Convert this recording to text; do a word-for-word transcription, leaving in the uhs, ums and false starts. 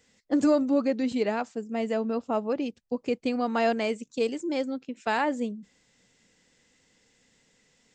do hambúrguer dos girafas, mas é o meu favorito, porque tem uma maionese que eles mesmos que fazem.